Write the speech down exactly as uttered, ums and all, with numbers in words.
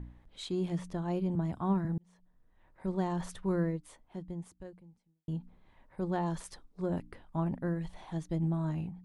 She has died in my arms. Her last words have been spoken to me. Her last look on earth has been mine.